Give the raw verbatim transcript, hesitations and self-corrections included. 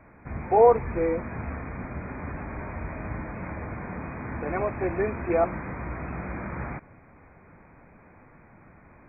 porque tenemos tendencia